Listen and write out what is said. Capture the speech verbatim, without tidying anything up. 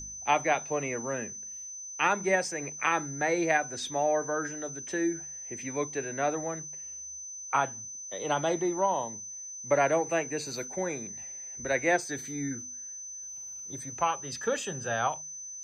I've got plenty of room. I'm guessing I may have the smaller version of the two. If you looked at another one, I and I may be wrong, but I don't think this is a queen. But I guess if you if you pop these cushions out,